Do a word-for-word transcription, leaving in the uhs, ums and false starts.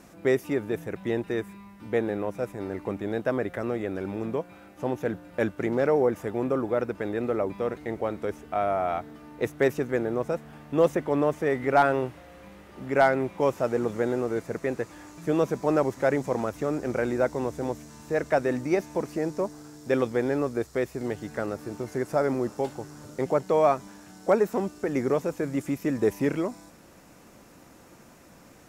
especies de serpientes venenosas en el continente americano y en el mundo. Somos el, el primero o el segundo lugar, dependiendo del autor, en cuanto a especies venenosas. No se conoce gran, gran cosa de los venenos de serpiente. Si uno se pone a buscar información, en realidad conocemos cerca del diez por ciento de los venenos de especies mexicanas, entonces se sabe muy poco. En cuanto a cuáles son peligrosas, es difícil decirlo.